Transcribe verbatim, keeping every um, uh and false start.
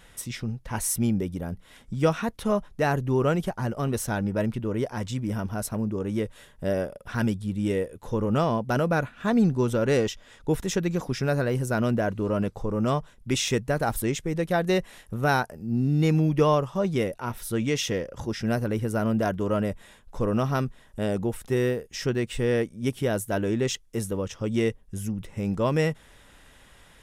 سیشون تصمیم بگیرن، یا حتی در دورانی که الان به سر میبریم که دوره عجیبی هم هست، همون دوره همهگیری کرونا، بنابر همین گزارش گفته شده که خشونت علیه زنان در دوران کرونا به شدت افزایش پیدا کرده و نمودارهای افزایش خشونت علیه زنان در دوران کرونا هم گفته شده که یکی از دلایلش ازدواج‌های زود هنگامه.